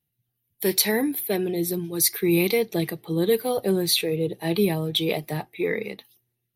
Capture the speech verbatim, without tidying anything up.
The term feminism was created like a political illustrated ideology at that period.